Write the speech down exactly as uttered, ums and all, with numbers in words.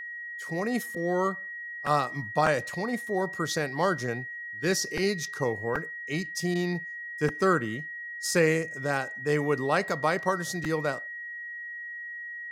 twenty-four uh, by a twenty-four percent margin. This age cohort, eighteen to thirty, say that they would like a bipartisan deal that